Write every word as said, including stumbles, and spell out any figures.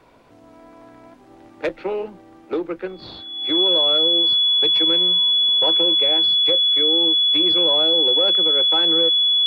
Petrol, lubricants, fuel oils, bitumen, bottled gas, jet fuel, diesel oil, the work of a refinery.